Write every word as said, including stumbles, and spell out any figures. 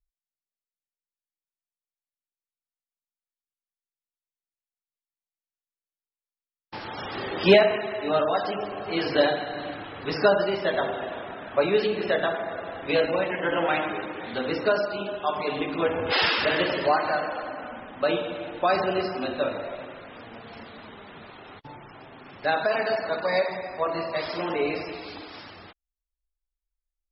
Here you are watching is the viscosity setup. By using this setup, we are going to determine the viscosity of a liquid, that is water, by Poisson's method. The apparatus required for this experiment is